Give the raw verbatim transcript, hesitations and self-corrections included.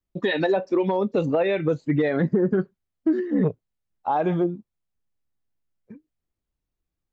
ممكن يعمل لك تروما وانت صغير بس جامد. عارف ال-